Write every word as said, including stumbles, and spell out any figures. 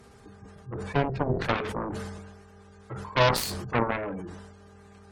The painting travelled across the land.